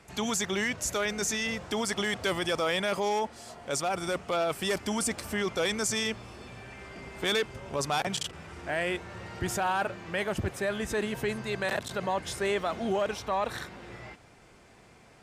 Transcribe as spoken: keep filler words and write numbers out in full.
tausend Leute hier drin sind, tausend Leute dürfen ja hier reinkommen. Es werden etwa viertausend gefühlt hier drin sein. Philipp, was meinst du? Hey, bisher eine mega spezielle Serie finde ich. Im ersten Match sehen wir uh, stark.